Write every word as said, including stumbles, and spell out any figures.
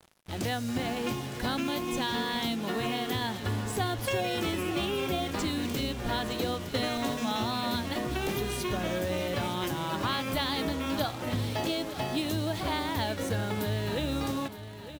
And there may come a time when a substrate is needed to deposit your film on, to sputter it on a hot diamond, or if you have some